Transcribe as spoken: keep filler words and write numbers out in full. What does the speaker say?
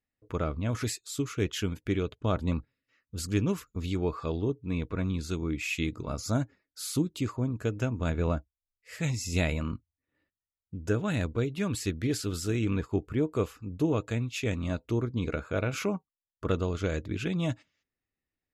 поравнявшись с ушедшим вперед парнем. Взглянув в его холодные пронизывающие глаза, Су тихонько добавила: «Хозяин». «Давай обойдемся без взаимных упреков до окончания турнира, хорошо?» Продолжая движение,